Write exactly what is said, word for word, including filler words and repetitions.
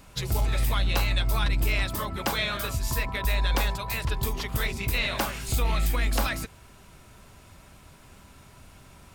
You won't, that's why you're in a body gas, broken whale. This is sicker than a mental institution, crazy ill. Sword swing, slice